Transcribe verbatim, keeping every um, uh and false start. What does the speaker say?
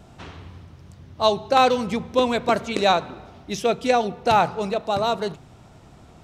Altar onde o pão é partilhado. Isso aqui é altar, onde a palavra de